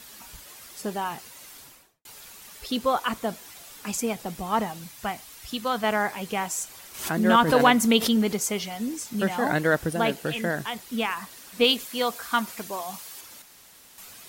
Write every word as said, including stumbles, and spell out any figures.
so that people at the, I say at the bottom, but people that are, I guess, not the ones making the decisions. You for know? Sure, underrepresented, like, for in, sure. Uh, yeah, they feel comfortable